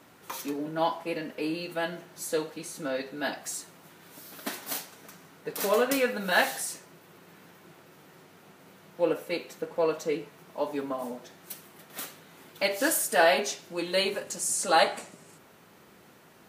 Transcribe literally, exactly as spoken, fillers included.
you will not get an even, silky smooth mix. The quality of the mix will affect the quality of your mould. At this stage, we leave it to slake